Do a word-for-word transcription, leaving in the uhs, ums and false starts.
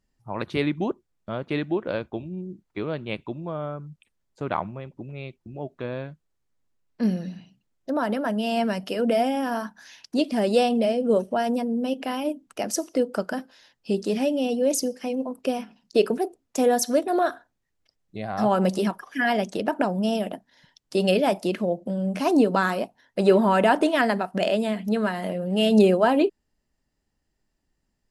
hoặc là Charlie Puth. Ờ, Charlie Puth ờ, cũng kiểu là nhạc cũng ờ, sôi động, em cũng nghe cũng ok. Ừ. Đúng rồi, nếu mà nghe mà kiểu để ờ, giết thời gian để vượt qua nhanh mấy cái cảm xúc tiêu cực á thì chị thấy nghe u ét u ca cũng ok. Chị cũng thích Taylor Swift lắm á. Vậy hả? Hồi mà chị học cấp hai là chị bắt đầu nghe rồi đó. Chị nghĩ là chị thuộc ừ, khá nhiều bài á. Mặc dù hồi đó tiếng Anh là bập bẹ nha, nhưng mà nghe nhiều quá riết